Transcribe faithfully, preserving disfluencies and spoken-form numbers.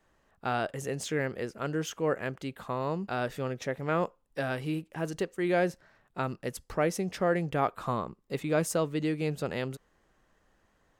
Uh, his Instagram is underscore empty calm. Uh, if you want to check him out, uh, he has a tip for you guys. Um, it's pricing charting dot com. If you guys sell video games on Amazon,